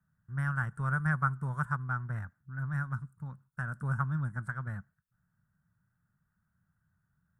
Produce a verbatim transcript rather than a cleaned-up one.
แมวหลายตัวแล้วแมวบางตัวก็ทำบางแบบแล้วแมวบางตัวแต่ละตัวทำไม่เหมือนกันสักแบบ